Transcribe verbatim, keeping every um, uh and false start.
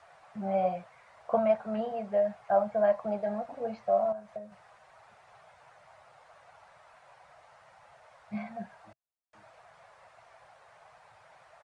é, comer comida, falam que lá a comida é muito gostosa.